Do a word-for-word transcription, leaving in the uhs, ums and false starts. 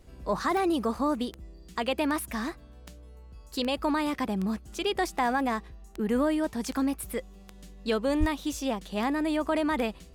お肌にご褒美あげてますか？きめ細やかでもっちりとした泡が潤いを閉じ込めつつ、余分な皮脂や毛穴の汚れまで